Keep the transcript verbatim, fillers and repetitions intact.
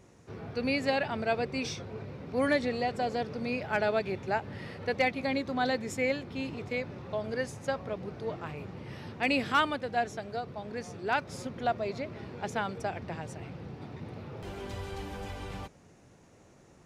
तुम्ही जर अमरावती पूर्ण जिल्ह्याचा जर तुम्ही आढावा घेतला तर त्या ठिकाणी तुम्हाला दिसेल की इथे काँग्रेसचं प्रभुत्व आहे आणि हा मतदारसंघ काँग्रेसलाच सुटला पाहिजे असा आमचा अट्टहास आहे.